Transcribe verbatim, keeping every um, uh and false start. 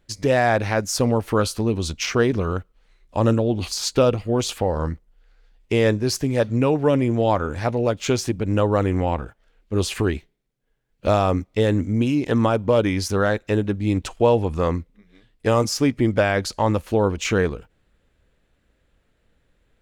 His dad had somewhere for us to live. It was a trailer on an old stud horse farm. And this thing had no running water. It had electricity, but no running water. But it was free. Um, and me and my buddies, there ended up being twelve of them, mm-hmm. you know, on sleeping bags on the floor of a trailer.